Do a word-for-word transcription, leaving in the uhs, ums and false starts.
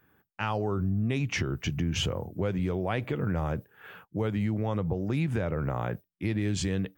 our nature to do so. Whether you like it or not, whether you want to believe that or not, it is in